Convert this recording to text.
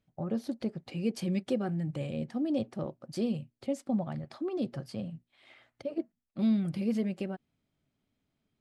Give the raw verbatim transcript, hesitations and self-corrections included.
어렸을 때 그 되게 재밌게 봤는데, 터미네이터지? 트랜스포머가 아니라 터미네이터지? 되게, 음, 되게 재밌게 봤,